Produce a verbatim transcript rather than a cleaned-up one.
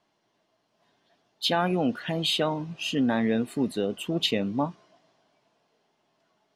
家用开销是男人负责出钱吗？